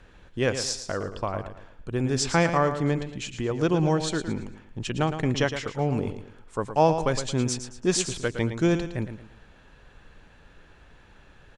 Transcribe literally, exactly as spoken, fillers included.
Yes, I replied, but in this high argument you should be a little more certain, and should not conjecture only, for of all questions, this respecting good and